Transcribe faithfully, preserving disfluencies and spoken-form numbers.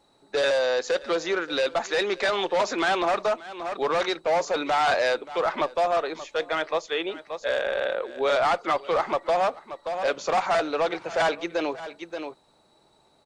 ده سياده وزير البحث العلمي كان متواصل معايا النهارده، والراجل تواصل مع دكتور احمد طه رئيس شفاء جامعه القصر العيني، وقعدت مع دكتور احمد طه. بصراحه الراجل تفاعل جدا جدا